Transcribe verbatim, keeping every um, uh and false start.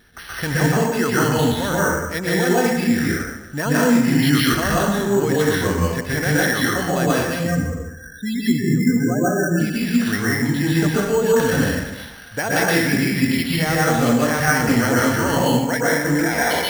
can help your phone smart and your life easier. Now you can use your Contour voice remote to connect your home light camera. So you can view your light T V screen using simple voice commands. That makes it easy to keep tabs on what's happening around your home right from your couch.